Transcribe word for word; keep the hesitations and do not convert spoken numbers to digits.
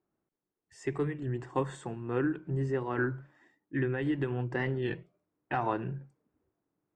Ses communes limitrophes sont Molles, Nizerolles, Le Mayet-de-Montagne, Arronnes.